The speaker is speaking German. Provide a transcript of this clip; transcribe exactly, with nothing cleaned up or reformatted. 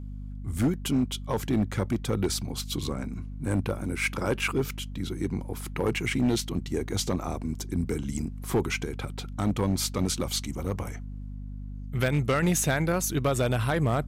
Wütend auf den Kapitalismus zu sein, nennt er eine Streitschrift, die soeben auf Deutsch erschienen ist und die er gestern Abend in Berlin vorgestellt hat. Anton Stanislawski war dabei. Wenn Bernie Sanders über seine Heimat